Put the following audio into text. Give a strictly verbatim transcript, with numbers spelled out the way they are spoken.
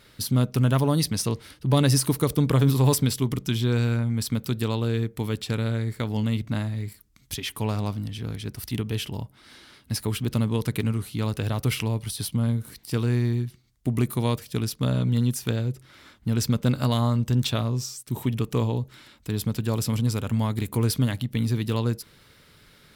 jsme to nedávalo ani smysl. To byla neziskovka v tom pravém slova smyslu, protože my jsme to dělali po večerech a volných dnech, při škole hlavně, že, že to v té době šlo. Dneska už by to nebylo tak jednoduché, ale tehdy to šlo a prostě jsme chtěli publikovat, chtěli jsme měnit svět, měli jsme ten elán, ten čas, tu chuť do toho, takže jsme to dělali samozřejmě zadarmo a kdykoliv jsme nějaký peníze vydělali,